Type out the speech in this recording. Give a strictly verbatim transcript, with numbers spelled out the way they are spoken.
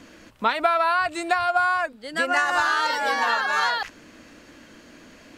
माई बाबा जिंदाबाद जिंदाबाद जिंदाबाद।